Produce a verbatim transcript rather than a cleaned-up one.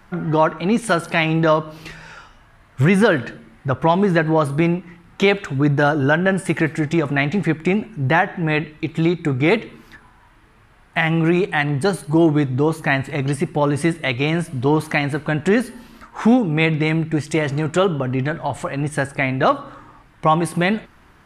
got any such kind of result. The promise that was been kept with the London Secret Treaty of nineteen fifteen, that made Italy to get angry and just go with those kinds of aggressive policies against those kinds of countries who made them to stay as neutral but did not offer any such kind of promisement.